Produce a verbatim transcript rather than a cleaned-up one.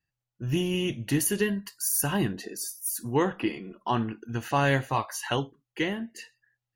The dissident scientists working on the Firefox Help Gantt